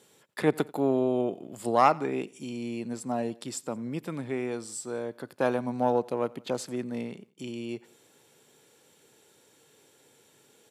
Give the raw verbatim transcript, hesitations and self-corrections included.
критику влади і, не знаю, якісь там мітинги з коктейлями Молотова під час війни, і